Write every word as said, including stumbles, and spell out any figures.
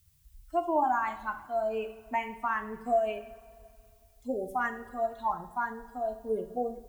เคยฟูอะไรค่ะเคยแปรงฟันเคยถูฟันเคยถอนฟันเคยขูดปูน